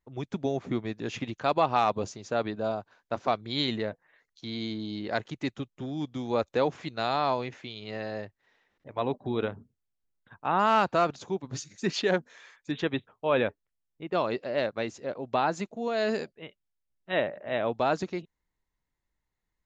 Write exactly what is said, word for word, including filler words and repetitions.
Muito bom o filme, acho que de cabo a rabo, assim, sabe? Da, da família, que arquitetou tudo até o final, enfim, é, é uma loucura. Ah, tá, desculpa, pensei que você tinha, você tinha visto. Olha, então, é, é, mas é, o básico é, é, é, é, o básico é